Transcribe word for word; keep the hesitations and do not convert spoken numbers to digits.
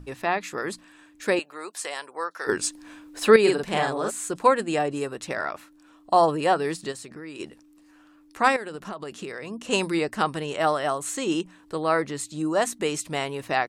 manufacturers, trade groups, and workers. Three of the panelists supported the idea of a tariff. All the others disagreed. Prior to the public hearing, Cambria Company L L C, the largest U S based manufacturer,